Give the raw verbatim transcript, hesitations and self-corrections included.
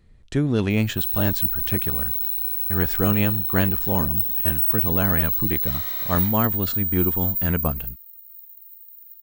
Two liliaceous plants in particular, Erythronium grandiflorum and Fritillaria pudica, are marvelously beautiful and abundant.